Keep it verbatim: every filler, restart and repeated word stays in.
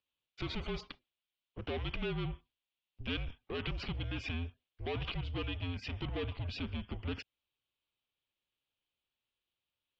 सबसे first atomic level, then atoms के मिलने से मॉलिक्यूल्स बनेंगे, सिंपल मॉलिक्यूल से भी कॉम्प्लेक्स